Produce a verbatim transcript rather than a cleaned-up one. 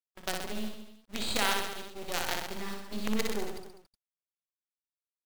बद्री विशाल की पूजा अर्चना नियमित रूप